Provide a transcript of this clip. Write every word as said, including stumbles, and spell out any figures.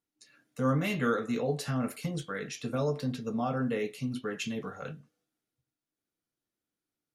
The remainder of the old town of Kingsbridge developed into the modern-day Kingsbridge neighbourhood.